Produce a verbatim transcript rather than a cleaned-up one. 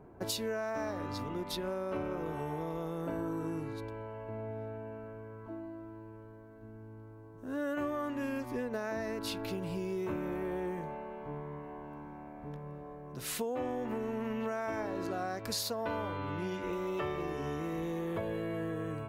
But your eyes will adjust, and I wonder if tonight you can hear the full moon rise like a song in the air.